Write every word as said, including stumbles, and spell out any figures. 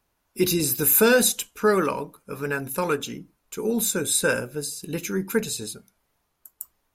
It is the first prologue of an anthology to also serve as literary criticism.